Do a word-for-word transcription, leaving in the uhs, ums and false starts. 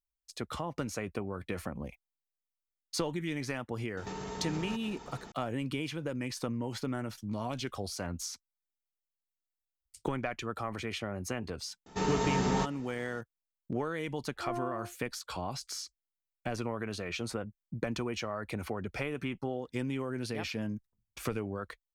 to compensate the work differently. So I'll give you an example here. To me, a, an engagement that makes the most amount of logical sense, going back to our conversation around incentives, would be one where we're able to cover our fixed costs as an organization so that Bento H R can afford to pay the people in the organization yep. for their work.